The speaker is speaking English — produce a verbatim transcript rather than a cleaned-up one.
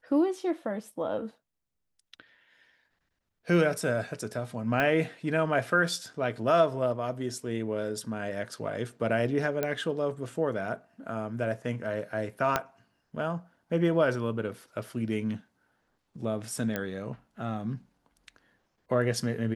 Who is your first love? Who that's a that's a tough one. My, you know, my first like love love obviously was my ex-wife, but I do have an actual love before that. Um, that I think I I thought, well, maybe it was a little bit of a fleeting love scenario. Um, or I guess maybe, maybe